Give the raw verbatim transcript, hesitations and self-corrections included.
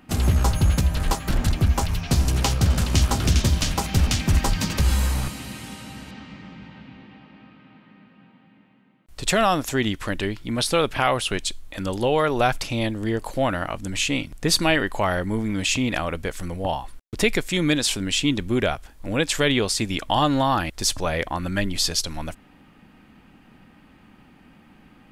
To turn on the three D printer, you must throw the power switch in the lower left-hand rear corner of the machine. This might require moving the machine out a bit from the wall. It will take a few minutes for the machine to boot up, and when it's ready you'll see the online display on the menu system on the